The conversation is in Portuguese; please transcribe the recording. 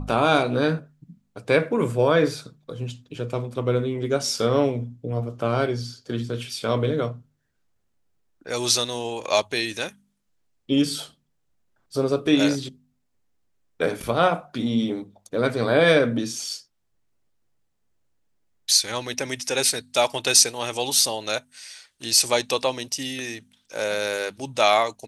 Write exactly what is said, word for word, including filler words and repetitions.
Avatar, né? Até por voz, a gente já estava trabalhando em ligação com avatares, inteligência artificial, bem legal. É usando a API, né? Isso, usando as É. A P Is de é, V A P, Eleven Labs. Isso realmente é muito interessante. Está acontecendo uma revolução, né? E isso vai totalmente é, mudar